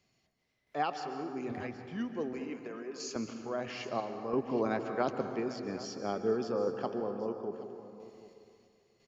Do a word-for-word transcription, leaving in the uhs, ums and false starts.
Absolutely, and I do believe there is some fresh uh, local, and I forgot the business. Uh, there is a couple of local